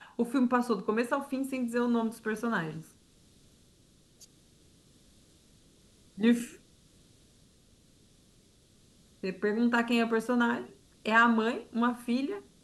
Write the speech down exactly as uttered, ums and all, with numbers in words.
O filme passou do começo ao fim sem dizer o nome dos personagens. Dif- Você perguntar quem é o personagem, é a mãe, uma filha